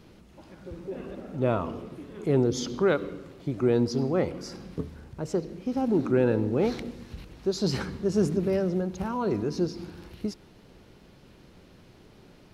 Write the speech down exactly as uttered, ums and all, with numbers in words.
Now, in the script, he grins and winks. I said, he doesn't grin and wink. This is, this is the man's mentality. This is,